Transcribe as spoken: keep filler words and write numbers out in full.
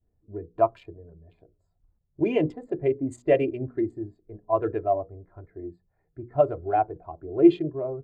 reduction in emissions. We anticipate these steady increases in other developing countries because of rapid population growth,